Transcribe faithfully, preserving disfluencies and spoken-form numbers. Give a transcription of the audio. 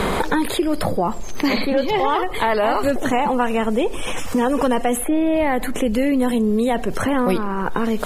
un virgule trois kilos. un virgule trois kilos alors à peu près, on va regarder. Donc on a passé toutes les deux une heure et demie à peu près hein, oui. à, à récolter.